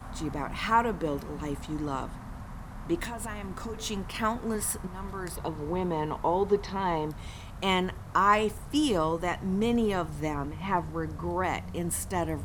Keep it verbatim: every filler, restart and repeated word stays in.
to you about how to build a life you love. Because I am coaching countless numbers of women all the time, and I feel that many of them have regret instead of